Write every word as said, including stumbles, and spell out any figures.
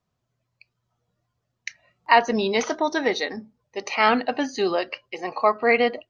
As a municipal division, the Town of Azuluk is incorporated